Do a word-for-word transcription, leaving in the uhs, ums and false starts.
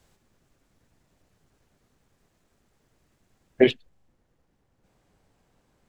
قشطة.